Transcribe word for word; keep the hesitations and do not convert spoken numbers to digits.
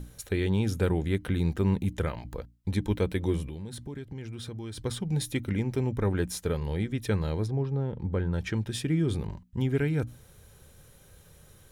состоянии здоровья Клинтон и Трампа. Депутаты Госдумы спорят между собой о способности Клинтон управлять страной, ведь она, возможно, больна чем-то серьезным. Невероятно.